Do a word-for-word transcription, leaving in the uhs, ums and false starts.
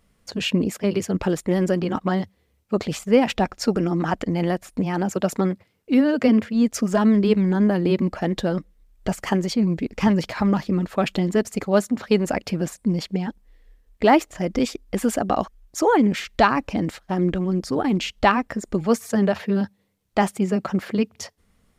zwischen Israelis und Palästinensern, die nochmal wirklich sehr stark zugenommen hat in den letzten Jahren. Also dass man irgendwie zusammen nebeneinander leben könnte, das kann sich irgendwie, kann sich kaum noch jemand vorstellen, selbst die größten Friedensaktivisten nicht mehr. Gleichzeitig ist es aber auch so eine starke Entfremdung und so ein starkes Bewusstsein dafür, dass dieser Konflikt